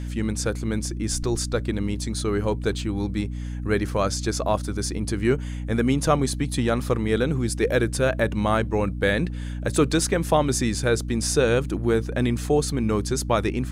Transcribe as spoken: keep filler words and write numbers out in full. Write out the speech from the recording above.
Human Settlements is still stuck in a meeting, so we hope that you will be ready for us just after this interview. In the meantime, we speak to Jan Vermeulen, who is the editor at My Broadband. Uh, so Dis-Chem Pharmacies has been served with an enforcement notice by the